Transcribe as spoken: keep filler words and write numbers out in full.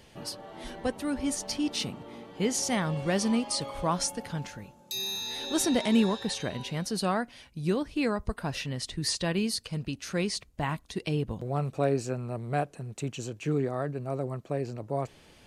But through his teaching, his sound resonates across the country. Listen to any orchestra, and chances are you'll hear a percussionist whose studies can be traced back to Abel. One plays in the Met and teaches at Juilliard, another one plays in the Boston